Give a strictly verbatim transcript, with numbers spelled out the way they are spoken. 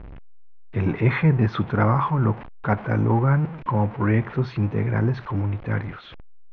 El eje de su trabajo lo catalogan como proyectos integrales comunitarios.